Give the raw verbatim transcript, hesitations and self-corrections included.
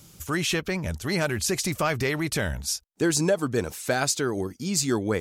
Free shipping and three sixty-five day returns. There's never been a faster or easier way